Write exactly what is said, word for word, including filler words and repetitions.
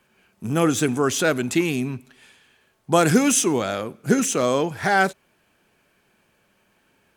Notice in verse seventeen, but whoso, whoso hath